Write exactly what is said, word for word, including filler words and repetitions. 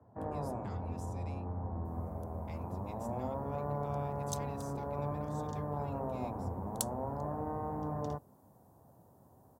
is not in the city, and it's not like, uh, it's kind of stuck in the middle, so they're playing gigs.